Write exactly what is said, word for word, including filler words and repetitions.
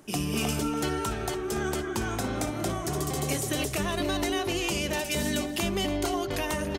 Y es el karma de la vida, bien lo que me toca.